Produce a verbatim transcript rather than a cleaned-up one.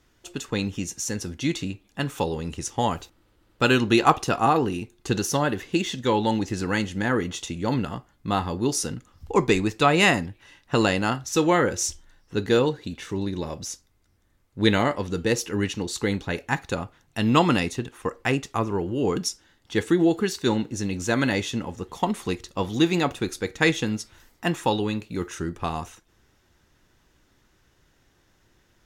between his sense of duty and following his heart. But it'll be up to Ali to decide if he should go along with his arranged marriage to Yomna, Maha Wilson, or be with Diane, Helena Sawaris, the girl he truly loves. Winner of the Best Original Screenplay Actor and nominated for eight other awards, Jeffrey Walker's film is an examination of the conflict of living up to expectations and following your true path.